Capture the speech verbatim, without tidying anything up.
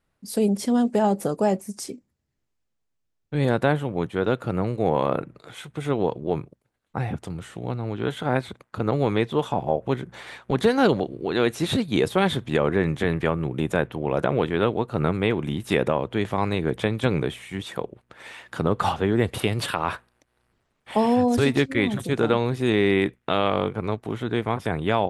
所以你千万不要责怪自己。对呀，但是我觉得可能我是不是我我，哎呀，怎么说呢？我觉得是还是可能我没做好，或者我真的我我我其实也算是比较认真、比较努力在读了，但我觉得我可能没有理解到对方那个真正的需求，可能搞得有点偏差。哦，所以就是这给出去的样子的。东西，呃，可能不是对方想要